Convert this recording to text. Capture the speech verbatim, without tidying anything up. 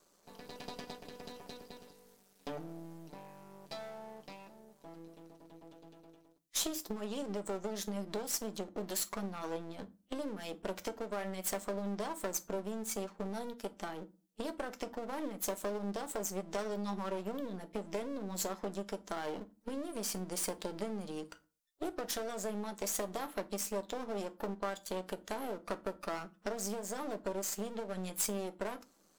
Шість моїх дивовижних досвідів удосконалення. Лімей, практикувальниця фалундафа з провінції Хунань, Китай. Я практикувальниця фалундафа з віддаленого району на південному заході Китаю. Мені вісімдесят один рік. Я почала займатися дафа після того, як Компартія Китаю, ка пе ка, розв'язала переслідування цієї практики